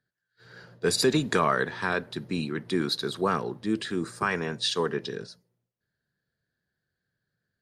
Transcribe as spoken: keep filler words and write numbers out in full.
The city guard had to be reduced as well due to finance shortages.